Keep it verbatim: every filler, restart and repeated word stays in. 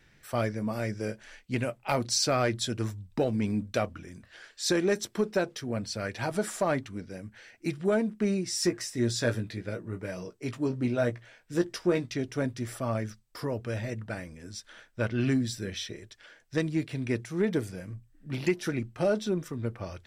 them either, you know, outside sort of bombing Dublin. So let's put that to one side, have a fight with them. It won't be sixty or seventy that rebel. It will be like the twenty or twenty-five proper headbangers that lose their shit. Then you can get rid of them, literally purge them from the party,